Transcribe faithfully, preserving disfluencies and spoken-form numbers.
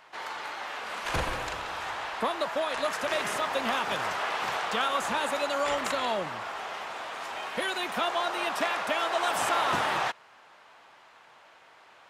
From the point, looks to make something happen. Dallas has it in their own zone. Here they come on the attack down the left side.